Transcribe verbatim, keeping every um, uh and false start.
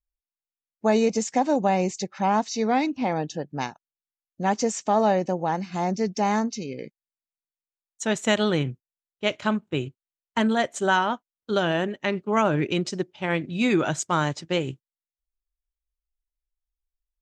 where you discover ways to craft your own parenthood map, not just follow the one handed down to you. So settle in, get comfy, and let's laugh, learn, and grow into the parent you aspire to be.